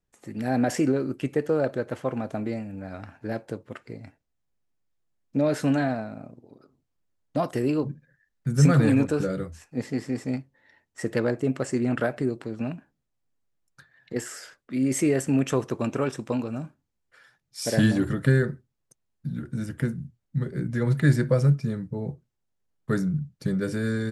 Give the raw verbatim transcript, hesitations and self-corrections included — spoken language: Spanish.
Este, Nada más, sí, lo, quité toda la plataforma también en la laptop porque no es una, no, te digo, Es de cinco manejo, minutos, claro. sí, sí, sí, sí, se te va el tiempo así bien rápido, pues, ¿no? Es, y sí, es mucho autocontrol, supongo, ¿no? Para Sí, yo no, creo que, yo- desde que, eh, digamos que ese pasatiempo, pues tiende a ser